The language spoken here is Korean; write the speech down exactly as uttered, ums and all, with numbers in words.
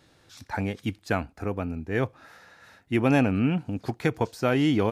당의 입장 들어봤는데요. 이번에는 국회 법사위